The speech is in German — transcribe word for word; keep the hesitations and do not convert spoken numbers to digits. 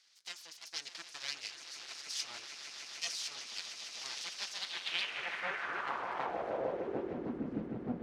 Erst als erstmal eine Katze reingeht. Ist schon. Ist schon. Ja.